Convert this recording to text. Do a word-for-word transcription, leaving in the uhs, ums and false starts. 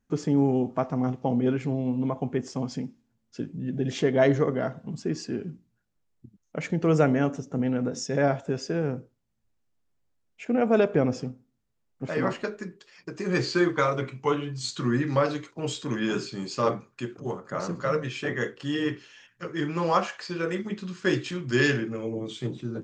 assim, o patamar do Palmeiras num, numa competição assim, dele chegar e jogar. Não sei se... Acho que o entrosamento também não ia dar certo, ia ser... Acho que não ia valer a pena, assim. É, eu acho que eu tenho, eu tenho receio, cara, do que pode destruir mais do que construir, assim, sabe? Porque, porra, cara, Sim. o cara me chega aqui... Eu, eu não acho que seja nem muito do feitio dele, no, no sentido...